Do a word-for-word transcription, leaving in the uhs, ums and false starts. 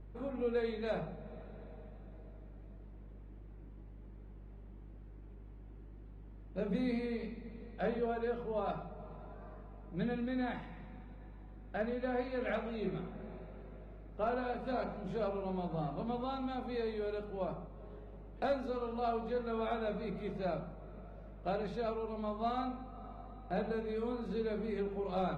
كل ليلة ففيه أيها الإخوة من المنح الإلهية العظيمة. قال أتاكم شهر رمضان. رمضان ما فيه أيها الإخوة أنزل الله جل وعلا فيه كتاب. قال شهر رمضان الذي أنزل فيه القرآن.